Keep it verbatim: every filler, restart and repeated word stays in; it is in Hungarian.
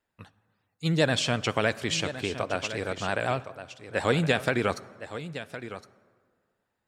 Ingyenesen csak a legfrissebb két adást éred már el, de ha ingyen felirat, de ha ingyen felirat,